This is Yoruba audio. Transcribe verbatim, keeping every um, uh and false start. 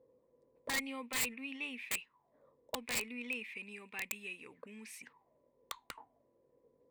Ta ni ọba ìlú Ilé-Ifẹ̀? Ọba ìlú Ilé-Ifẹ̀ ni Ọba Adéyẹyè Ògúnwùsì.